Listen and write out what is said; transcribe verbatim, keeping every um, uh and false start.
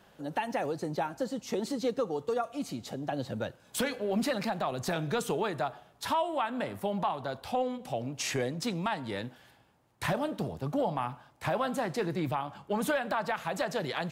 那单价也会增加，这是全世界各国都要一起承担的成本。所以我们现在看到了整个所谓的超完美风暴的通膨全境蔓延，台湾躲得过吗？台湾在这个地方，我们虽然大家还在这里安全。